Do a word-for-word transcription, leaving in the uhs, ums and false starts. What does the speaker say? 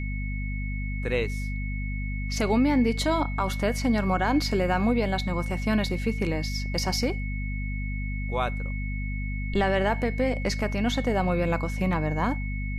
tres. Según me han dicho, a usted, señor Morán, se le dan muy bien las negociaciones difíciles. ¿Es así? cuatro. La verdad, Pepe, es que a ti no se te da muy bien la cocina, ¿verdad?